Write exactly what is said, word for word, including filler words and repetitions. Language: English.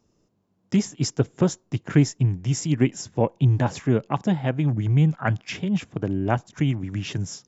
This is the first decrease in D C rates for industrial after having remained unchanged for the last three revisions.